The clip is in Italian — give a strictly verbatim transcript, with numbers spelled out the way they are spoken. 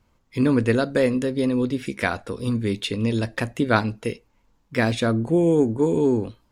Il nome della band viene modificato invece nell'accattivante "Gaja Goo Goo".